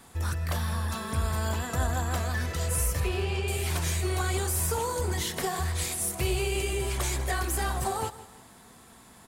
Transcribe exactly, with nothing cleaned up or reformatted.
Пока спи, мое солнышко, спи там за окном.